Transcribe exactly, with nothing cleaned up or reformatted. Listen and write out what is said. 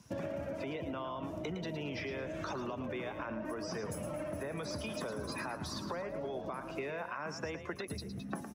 Vietnam, Indonesia, Colombia and Brazil. Their mosquitoes have spread Wolbachia as they predicted.